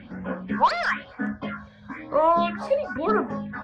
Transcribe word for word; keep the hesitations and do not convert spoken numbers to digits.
Why? Oh, I'm just getting bored of